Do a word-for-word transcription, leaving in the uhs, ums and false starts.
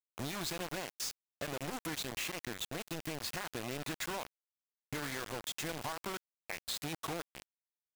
news and events, and the movers and shakers making things happen in Detroit. Here are your hosts Jim Harper and Steve Courtney.